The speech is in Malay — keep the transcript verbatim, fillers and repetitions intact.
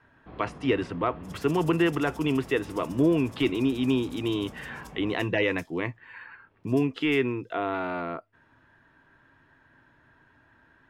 Pasti ada sebab. Semua benda berlaku ni mesti ada sebab. Mungkin ini ini ini ini andaian aku eh. Mungkin uh,